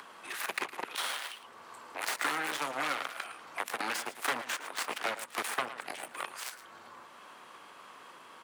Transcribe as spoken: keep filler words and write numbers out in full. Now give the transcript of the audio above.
you forgiveness. My story is aware of the misadventures that have befallen you both.